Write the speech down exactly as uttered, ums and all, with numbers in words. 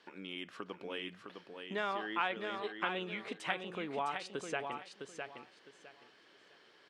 need for the Blade for the Blade no, series. I, really? No, I mean you could technically I mean, you could watch, technically the second, watch the second. The second.